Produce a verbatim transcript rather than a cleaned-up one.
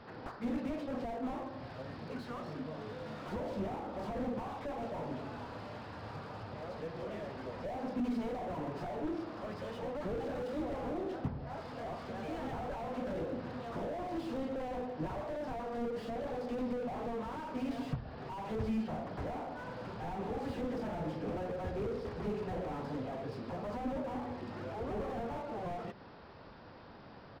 Wie wird jetzt Konzert machen? In Schlossen. Schlossen, ja? Was hat denn Bach gehört dann? Ja, das bin ich selber gegangen. Zweitens, größere Schritte und er hat aufgetreten. Große Schritte, lauteres Auftreten, schnelleres Gehen wird automatisch aggressiver. Ja? Ähm, große Schritte sind auch nicht, weil bei dem ist nicht mehr wahnsinnig aggressiv. Was haben wir gemacht?